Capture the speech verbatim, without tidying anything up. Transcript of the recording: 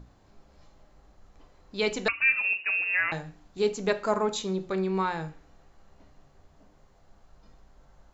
Я тебя... Я тебя, короче, не понимаю.